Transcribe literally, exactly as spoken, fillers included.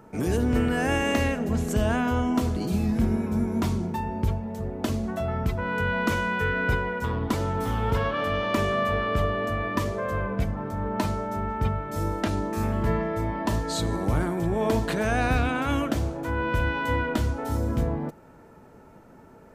Midnight without you. So I walk out